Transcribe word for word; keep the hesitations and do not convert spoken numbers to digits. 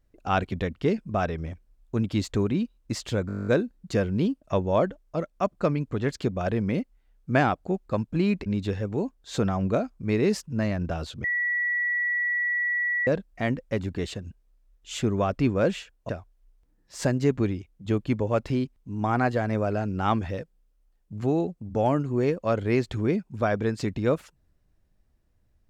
Architect के बारे में, उनकी स्टोरी, स्ट्रगल, जर्नी, अवार्ड और अपकमिंग प्रोजेक्ट्स के बारे में मैं आपको कंप्लीट नहीं जो है वो सुनाऊंगा मेरे इस नए अंदाज में। And education. शुरुआती वर्ष। संजय पुरी, जो कि बहुत ही माना जाने वाला नाम है, वो बॉर्न हुए और रेज्ड हुए वाइब्रेंट सिटी ऑफ